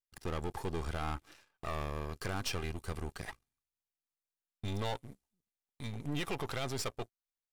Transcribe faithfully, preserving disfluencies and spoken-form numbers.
ktorá v obchodoch hrá, kráčali ruka v ruke? No, niekoľkokrát sme sa